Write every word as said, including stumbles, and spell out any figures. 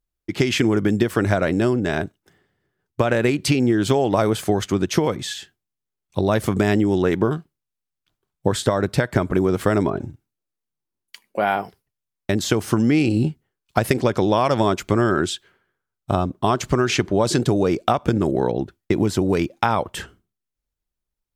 Education would have been different had I known that. But at eighteen years old, I was forced with a choice: a life of manual labor or start a tech company with a friend of mine. Wow. And so for me, I think like a lot of entrepreneurs, um, entrepreneurship wasn't a way up in the world. It was a way out.